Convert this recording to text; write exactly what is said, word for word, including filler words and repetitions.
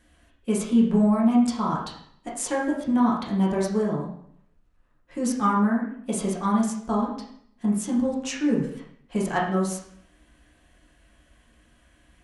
Is he born and taught that serveth not another's will, whose armour is his honest thought, and simple truth his utmost